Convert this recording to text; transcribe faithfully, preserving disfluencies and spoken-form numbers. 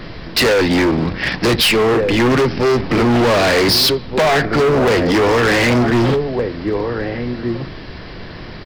tell you that your beautiful blue eyes sparkle when you're angry.